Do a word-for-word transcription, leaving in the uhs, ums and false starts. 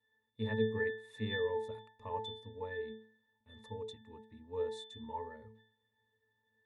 He had a great fear of that part of the way, and thought it would be worse tomorrow.